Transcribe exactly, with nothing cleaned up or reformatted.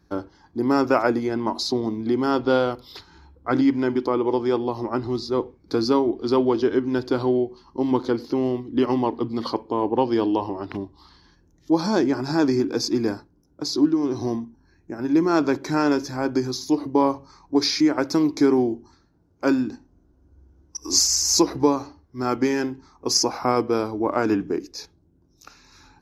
لماذا عليا معصوم؟ لماذا علي بن أبي طالب رضي الله عنه تزوج ابنته أم كلثوم لعمر بن الخطاب رضي الله عنه؟ وها يعني هذه الأسئلة أسألونهم، يعني لماذا كانت هذه الصحبة والشيعة تنكر الصحبة ما بين الصحابة وآل البيت؟